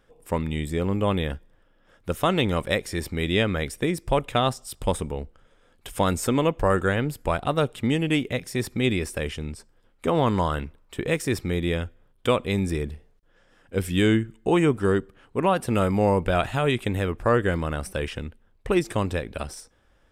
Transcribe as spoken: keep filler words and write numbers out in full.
from New Zealand On Air. The funding of Access Media makes these podcasts possible. To find similar programs by other community access media stations, go online to access media dot n z. If you or your group would like to know more about how you can have a program on our station, please contact us.